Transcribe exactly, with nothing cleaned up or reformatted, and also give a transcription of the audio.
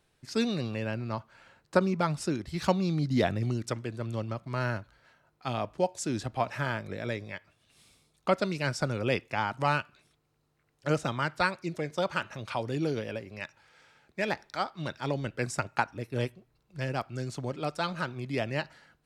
ซึ่งหนึ่งในนั้นเนาะจะมีบางสื่อที่เขามีมีเดียในมือจำเป็นจำนวนมากๆเอ่อพวกสื่อเฉพาะทางหรืออะไรเงี้ยก็จะมีการเสนอเรทการ์ดว่าเออสามารถจ้างอินฟลูเอนเซอร์ผ่านทางเขาได้เลยอะไรอย่างเงี้ยนี่แหละก็เหมือนอารมณ์เหมือนเป็นสังกัดเล็กๆในระดับหนึ่งสมมติเราจ้างผ่านมีเดียเนี้ย